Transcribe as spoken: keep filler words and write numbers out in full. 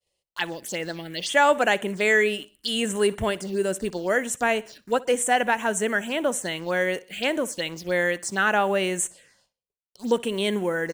I won't say them on this show, but I can very easily point to who those people were just by what they said about how Zimmer handles things, where handles things, where it's not always looking inward.